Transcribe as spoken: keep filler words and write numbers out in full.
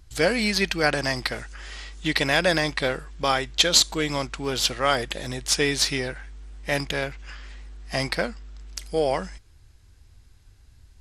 Very easy to add an anchor. You can add an anchor by just going on towards the right, and it says here enter anchor, or